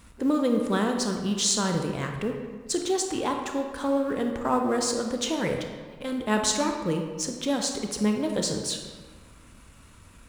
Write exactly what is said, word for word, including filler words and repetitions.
The moving flags on each side of the actor suggest the actual color and progress of the chariot, and abstractly suggest its magnificence.